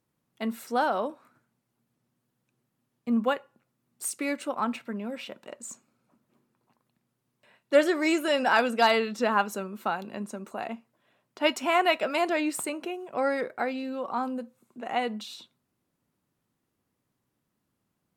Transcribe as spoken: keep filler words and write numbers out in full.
and flow in what spiritual entrepreneurship is. There's a reason I was guided to have some fun and some play. Titanic, Amanda, are you sinking or are you on the, the edge?